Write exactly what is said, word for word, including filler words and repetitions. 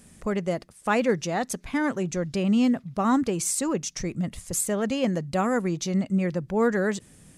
reported that fighter jets, apparently Jordanian, bombed a sewage treatment facility in the Dara region near the borders.